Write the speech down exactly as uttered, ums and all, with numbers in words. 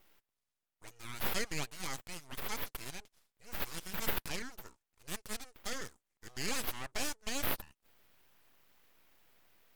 When the assembly is being resuscitated, you find them a scoundrel, an impudent fellow, and the others are a bad master.